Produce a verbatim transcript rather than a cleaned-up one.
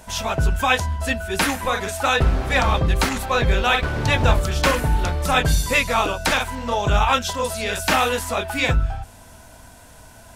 Schwarz und Weiß sind wir super gestylt. Wir haben den Fußball geliked, nehmen dafür stundenlang Zeit. Egal ob Treffen oder Anstoß, hier ist alles halb vier.